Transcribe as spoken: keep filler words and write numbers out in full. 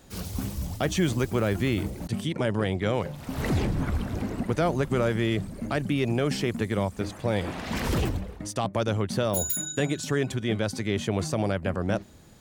I choose Liquid I V to keep my brain going. Without Liquid I V, I'd be in no shape to get off this plane, stop by the hotel, then get straight into the investigation with someone I've never met.